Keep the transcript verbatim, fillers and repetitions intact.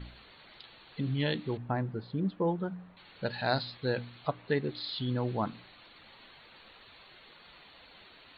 In here you'll find the scenes folder that has the updated Xeno one.